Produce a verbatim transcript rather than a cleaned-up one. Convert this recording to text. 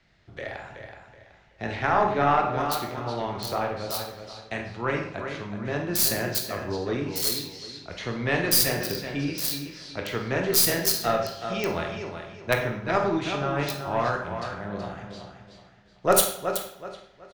bad. And how God wants to come alongside of us and bring a tremendous sense of release, a tremendous sense of peace, a tremendous sense of healing that can revolutionize our entire lives. Let's let's let's